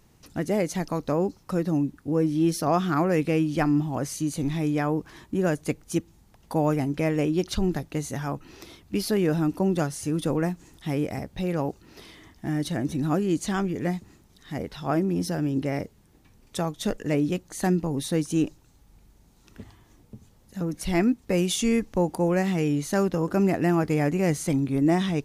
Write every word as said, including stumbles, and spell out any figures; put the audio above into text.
或者係察覺到佢同會議所考慮嘅任何事情係有呢個直接個人嘅利益衝突嘅時候，必須要向工作小組呢係誒披露。誒詳情可以參閱呢係台面上面嘅作出利益申報須知。就請秘書報告呢係收到今日呢，我哋有啲嘅成員呢係